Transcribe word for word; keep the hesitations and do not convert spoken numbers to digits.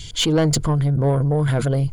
She leant upon him more and more heavily.